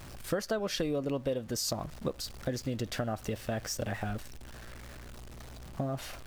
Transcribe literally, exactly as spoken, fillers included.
First I will show you a little bit of this song. Whoops, I just need to turn off the effects that I have off.